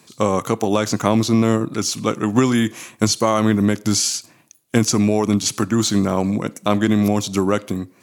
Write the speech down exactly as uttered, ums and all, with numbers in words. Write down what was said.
uh, a couple of likes and comments in there. That's like really inspired me to make this into more than just producing now. I'm getting more into directing